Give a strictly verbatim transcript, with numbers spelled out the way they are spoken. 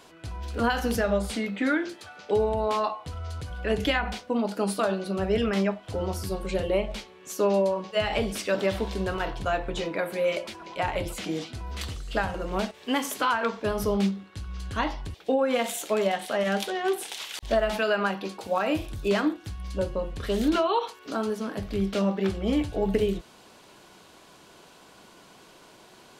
Den her synes jeg var sykt kul, og jeg vet ikke, jeg på en måte kan style den som jeg vil, med en jakke og masse sånn forskjellig. Så jeg elsker at de har fått inn det merket der på Junker, fordi jeg elsker klærne de har. Neste er oppi en sånn her. Oh yes, oh yes, oh yes, oh yes. Det er fra det merket Quai igjen. Det er på briller. Det er liksom et hvit å ha briller i, og briller.